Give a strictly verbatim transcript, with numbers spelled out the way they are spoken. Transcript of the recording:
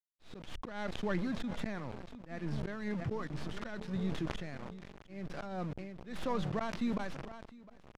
subscribe to our YouTube channel. That is very important. Subscribe to the YouTube channel. And um, and this show is brought to you by brought to you by